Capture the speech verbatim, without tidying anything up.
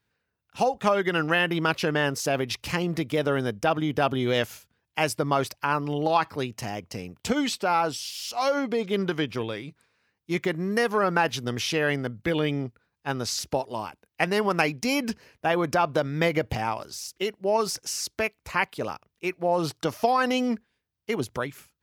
Hulk Hogan and Randy Macho Man Savage came together in the W W F as the most unlikely tag team. Two stars so big individually, you could never imagine them sharing the billing and the spotlight. And then when they did, they were dubbed the Mega Powers. It was spectacular. It was defining. It was brief.